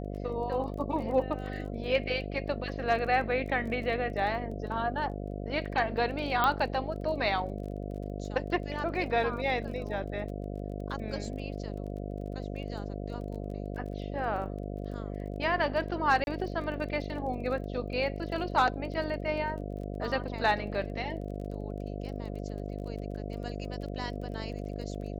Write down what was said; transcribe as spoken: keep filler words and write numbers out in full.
तो वही वो ना। ये देख के तो बस लग रहा है भाई ठंडी जगह जाए जहाँ ना ये ठ- गर्मी यहाँ खत्म हो तो मैं आऊं। अच्छा तो फिर आप क्योंकि एक काम गर्मियां इतनी करो, ज्यादा है। आप हम्म। कश्मीर चलो, कश्मीर जा सकते हो आप घूमने। अच्छा हाँ। यार अगर तुम्हारे भी तो समर वेकेशन होंगे बच्चों के तो चलो साथ में चल लेते हैं यार, ऐसा हाँ कुछ है तो प्लानिंग फिर, करते हैं। तो ठीक है मैं भी चलती हूँ, कोई दिक्कत नहीं है, बल्कि मैं तो प्लान बना ही रही थी कश्मीर